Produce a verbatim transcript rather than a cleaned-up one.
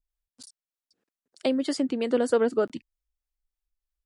Hay mucho sentimiento en las obras góticas.